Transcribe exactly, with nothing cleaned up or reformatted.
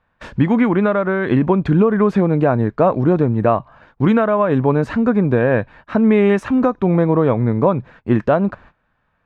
미국이 우리나라를 일본 들러리로 세우는 게 아닐까 우려됩니다. 우리나라와 일본은 상극인데 한미일 삼각동맹으로 엮는 건 일단